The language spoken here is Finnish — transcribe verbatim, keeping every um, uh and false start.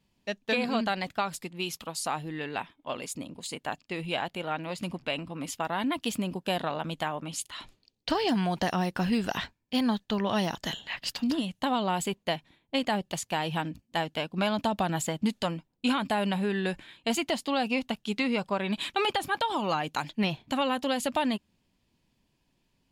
Että, kehotan, että kaksikymmentäviisi prosenttia hyllyllä olisi niin kuin sitä tyhjää tilaa, niin olisi niin kuin penkomisvaraa. Näkisi niin kuin kerralla, mitä omistaa. Toi on muuten aika hyvä. En ole tullut ajatelleeksi tuota. Niin, tavallaan sitten ei täyttäisikään ihan täyteen, kun meillä on tapana se, että nyt on ihan täynnä hylly. Ja sitten jos tuleekin yhtäkkiä tyhjä kori, niin no mitäs mä tohon laitan? Niin. Tavallaan tulee se paniikki.